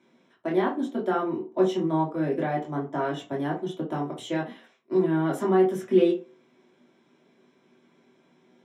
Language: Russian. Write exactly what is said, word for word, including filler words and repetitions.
Понятно, что там очень много играет монтаж, понятно, что там вообще, м, а, сама эта склей